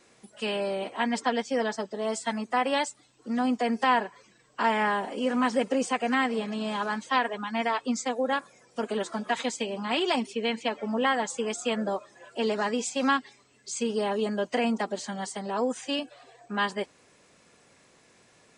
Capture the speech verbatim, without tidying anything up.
que han establecido las autoridades sanitarias y no intentar eh, ir más deprisa que nadie ni avanzar de manera insegura, porque los contagios siguen ahí, la incidencia acumulada sigue siendo elevadísima, sigue habiendo treinta personas en la U C I, más de